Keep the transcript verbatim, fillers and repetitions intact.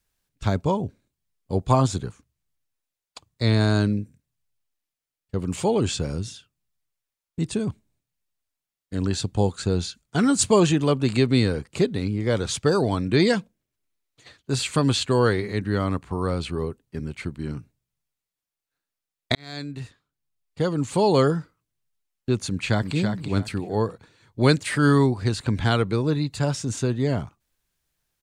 type O, O positive. And Kevin Fuller says, me too. And Lisa Polk says, I don't suppose you'd love to give me a kidney. You got a spare one, do you? This is from a story Adriana Perez wrote in the Tribune. And Kevin Fuller did some checking, checking went through or went through his compatibility test and said, yeah,